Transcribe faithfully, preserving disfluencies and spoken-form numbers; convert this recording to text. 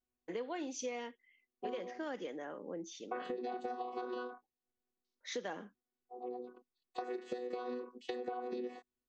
得问一些有点特点的问题嘛。是的。